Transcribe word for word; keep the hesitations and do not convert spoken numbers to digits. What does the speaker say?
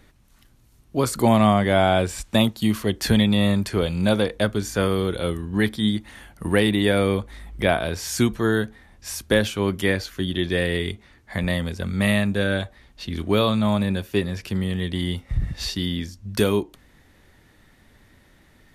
What's going on, guys? Thank you for tuning in to another episode of Ricky Radio. Got a super special guest for you today. Her name is Amanda. She's well known in the fitness community. She's dope.